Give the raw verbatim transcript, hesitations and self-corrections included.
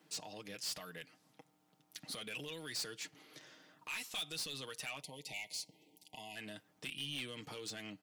all get started. So I did a little research. I thought this was a retaliatory tax on the E U imposing